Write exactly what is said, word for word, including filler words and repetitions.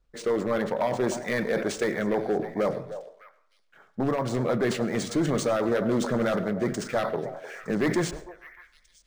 those running for office and at the state and local level. Moving on to some updates from the institutional side, we have news coming out of Invictus Capital. Invictus